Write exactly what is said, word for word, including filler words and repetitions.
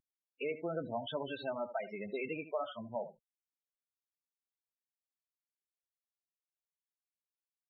এর কোন একটা ধ্বংসাবশেষ আমরা পাইছি, কিন্তু এটা কি করা সম্ভব?